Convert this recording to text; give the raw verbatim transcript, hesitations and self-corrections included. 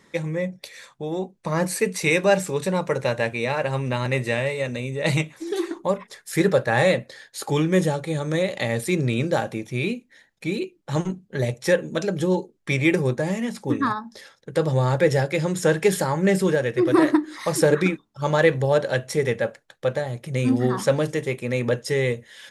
कि हमें वो पांच से छह बार सोचना पड़ता था कि यार हम नहाने जाए या नहीं जाए। और फिर पता है, स्कूल में जाके हमें ऐसी नींद आती थी कि हम लेक्चर मतलब जो पीरियड होता है ना स्कूल में, हाँ। तो तब वहां पे जाके हम सर के सामने सो जाते थे, पता है। और सर भी हमारे बहुत अच्छे थे तब, पता है कि नहीं, वो हाँ। समझते थे कि नहीं बच्चे